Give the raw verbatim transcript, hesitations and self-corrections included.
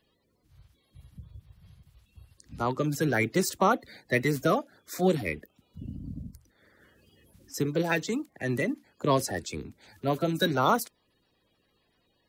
Now comes the lightest part, that is the forehead. Simple hatching and then cross hatching. Now comes the last